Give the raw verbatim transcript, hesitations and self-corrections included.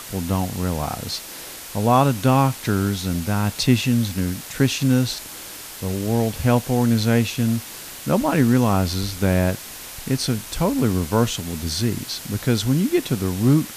people don't realize. A lot of doctors and dietitians, nutritionists, the World Health Organization, nobody realizes that it's a totally reversible disease, because when you get to the root